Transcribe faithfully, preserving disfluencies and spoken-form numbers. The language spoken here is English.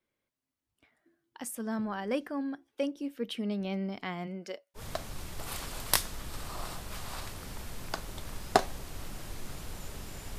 Assalamu alaikum. Thank you for tuning in and